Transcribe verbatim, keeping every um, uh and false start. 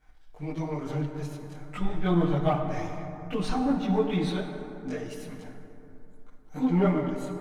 공동으로 설립했습니다. 두 변호사가? 네. 또 상권 직원도 있어요? 네, 있습니다. 그, 두 명으로 있습니다.